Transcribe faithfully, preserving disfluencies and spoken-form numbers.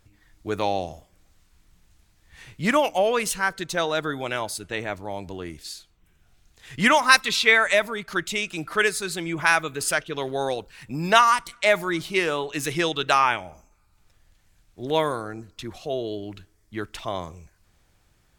with all. You don't always have to tell everyone else that they have wrong beliefs. You don't have to share every critique and criticism you have of the secular world. Not every hill is a hill to die on. Learn to hold your tongue.